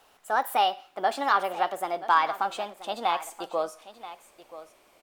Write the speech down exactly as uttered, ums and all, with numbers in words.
So let's say the motion of an object is represented by the function change in x equals